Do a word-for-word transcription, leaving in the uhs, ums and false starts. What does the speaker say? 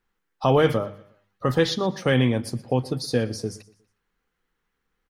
However, professional training and supportive services